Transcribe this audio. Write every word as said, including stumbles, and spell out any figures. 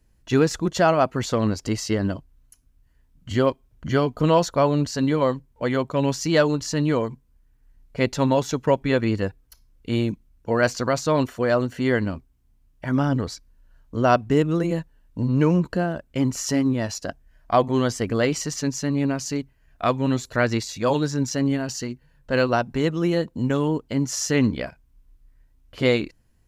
Yo he escuchado a personas diciendo, yo, yo conozco a un señor, o yo conocí a un señor que tomó su propia vida y por esta razón fue al infierno. Hermanos, la Biblia nunca enseña esta. Algunas iglesias enseñan así, algunas tradiciones enseñan así, pero la Biblia no enseña que